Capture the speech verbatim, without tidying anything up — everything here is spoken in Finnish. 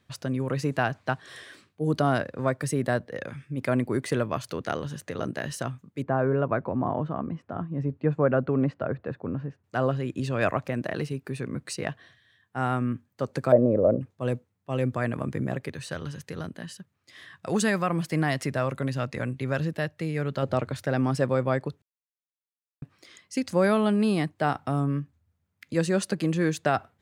vastaan juuri sitä, että puhutaan vaikka siitä, että mikä on niin kuin yksilön vastuu tällaisessa tilanteessa, pitää yllä vaikka omaa osaamistaan. Ja sitten jos voidaan tunnistaa yhteiskunnassa tällaisia isoja rakenteellisia kysymyksiä, äm, totta kai niillä on paljon, paljon painavampi merkitys sellaisessa tilanteessa. Usein on varmasti näin, että sitä organisaation diversiteettiä joudutaan tarkastelemaan, se voi vaikuttaa. Sitten voi olla niin, että äm, jos jostakin syystä